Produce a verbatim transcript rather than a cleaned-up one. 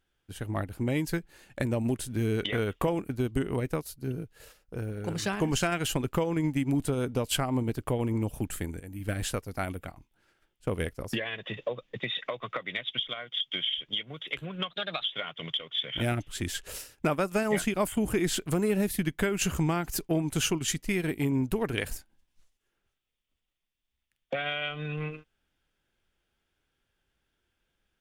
Dus zeg maar de gemeente. En dan moet de, ja. uh, kon, de hoe heet dat? De uh, commissaris. commissaris van de koning, die moeten dat samen met de koning nog goed vinden. En die wijst dat uiteindelijk aan. Zo werkt dat. Ja, en het is ook, het is ook een kabinetsbesluit. Dus je moet, ik moet nog naar de wasstraat, om het zo te zeggen. Ja, precies. Nou, wat wij ons ja. hier afvroegen is, wanneer heeft u de keuze gemaakt om te solliciteren in Dordrecht? Um,